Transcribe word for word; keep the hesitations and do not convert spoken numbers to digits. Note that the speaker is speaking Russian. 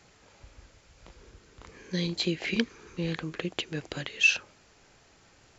найди фильм я люблю тебя париж